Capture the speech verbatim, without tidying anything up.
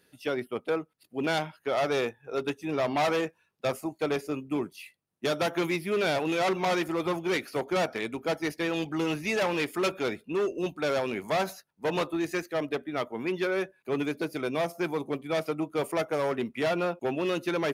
Și Aristotel spunea că are rădăcini la mare, dar fructele sunt dulci. Iar dacă în viziunea unui alt mare filozof grec, Socrate, educația este îmblânzirea unei flăcări, nu umplerea unui vas, vă mărturisesc că am deplină convingere că universitățile noastre vor continua să ducă flacăra olimpiană comună în cele mai